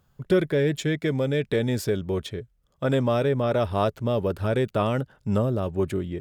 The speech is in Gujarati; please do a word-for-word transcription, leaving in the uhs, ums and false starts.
ડૉક્ટર કહે છે કે મને ટેનિસ એલ્બો છે અને મારે મારા હાથમાં વધારે તાણ ન લાવવો જોઈએ.